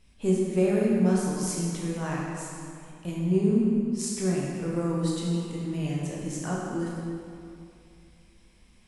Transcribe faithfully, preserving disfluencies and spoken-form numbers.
His very muscles seemed to relax, and new strength arose to meet the demands of his uplifted